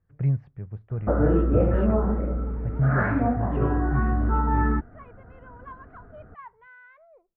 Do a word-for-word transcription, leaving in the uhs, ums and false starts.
В принципе, в истории от нее идет начало и физической